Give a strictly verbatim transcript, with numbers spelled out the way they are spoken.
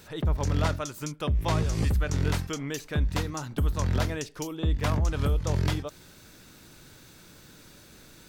Ich performe live, alle sind auf Feuer. Nichts Battle ist für mich kein Thema. Du bist noch lange nicht Kollege und er wird auch nie was.